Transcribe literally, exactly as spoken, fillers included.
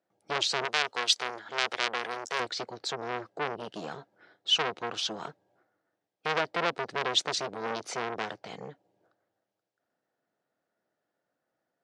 jossain valkoisten labradorien teoksi kutsumaa kungigia, suupursua, ja jätti loput vedestä sivuun itseään varten.